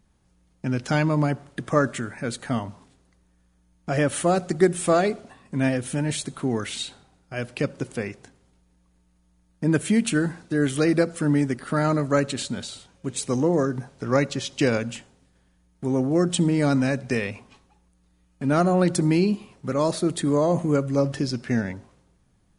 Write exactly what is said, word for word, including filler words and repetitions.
and the time of my departure has come. I have fought the good fight, and I have finished the course. I have kept the faith. In the future, there is laid up for me the crown of righteousness, which the Lord, the righteous judge, will award to me on that day, and not only to me, but also to all who have loved his appearing.